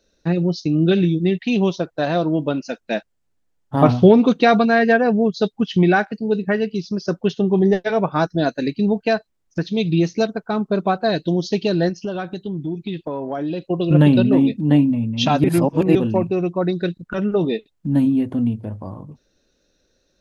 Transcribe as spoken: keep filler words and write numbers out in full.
है वो single unit ही हो सकता है और वो बन सकता है। और हाँ फोन को क्या बनाया जा रहा है, वो सब कुछ मिला के तुमको दिखाया जाए कि इसमें सब कुछ तुमको मिल जाएगा, वो हाथ में आता है, लेकिन वो क्या सच में एक डी एस एल आर का काम कर पाता है? तुम उससे क्या लेंस लगा के तुम दूर की वाइल्ड लाइफ फोटोग्राफी नहीं कर नहीं लोगे? नहीं नहीं नहीं, ये शादी वीडियो पॉसिबल नहीं। फोटो रिकॉर्डिंग करके कर लोगे? नहीं, ये तो नहीं कर पाओगे।